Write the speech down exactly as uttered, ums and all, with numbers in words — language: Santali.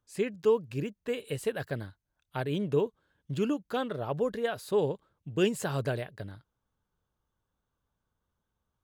ᱥᱤᱴ ᱫᱚ ᱜᱤᱨᱤᱡᱽ ᱛᱮ ᱮᱥᱮᱫ ᱟᱠᱟᱱᱟ ᱟᱨ ᱤᱧ ᱫᱚ ᱡᱩᱞᱩᱜ ᱠᱟᱱ ᱨᱟᱵᱚᱴ ᱨᱮᱭᱟᱜ ᱥᱚ ᱵᱟᱹᱧ ᱥᱟᱦᱟᱣ ᱫᱟᱲᱮᱭᱟᱜ ᱠᱟᱱᱟ ᱾